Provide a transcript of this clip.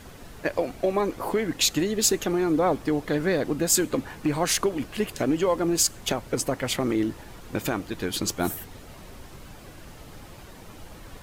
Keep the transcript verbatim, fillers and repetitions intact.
Om, om man sjukskriver sig kan man ju ändå alltid åka iväg. Och dessutom, vi har skolplikt här. Nu jagar man kapp en stackars familj med femtio tusen spänn.